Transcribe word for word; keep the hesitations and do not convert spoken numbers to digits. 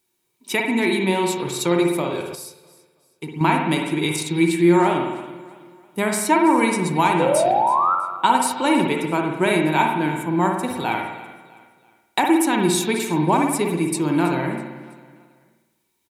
Checking their emails or sorting photos. It might make you itch to reach for your own. There are several reasons why not to. I'll explain a bit about the brain that I've learned from Mark Tichelaar. Every time you switch from one activity to another,